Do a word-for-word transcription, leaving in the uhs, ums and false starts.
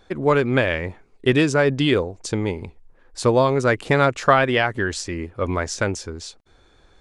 what it may, it is ideal to me, so long as I cannot try the accuracy of my senses.